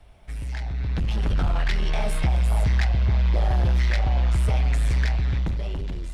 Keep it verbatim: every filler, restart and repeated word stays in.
P R E S S.